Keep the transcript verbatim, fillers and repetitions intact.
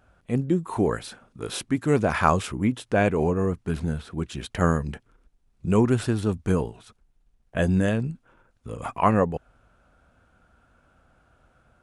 In due course, the Speaker of the House reached that order of business which is termed notices of bills, and then the Honorable